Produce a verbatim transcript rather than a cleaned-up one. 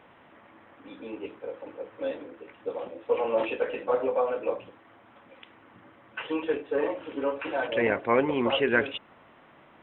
i Indie, które są powiedzmy zdecydowane. Tworzą nam się takie dwa globalne bloki. Chińczycy i Rosjanie. Czy Japonii im się zachci